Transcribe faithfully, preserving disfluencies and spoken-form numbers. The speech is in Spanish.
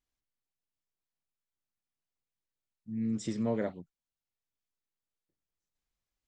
Mm, sismógrafo.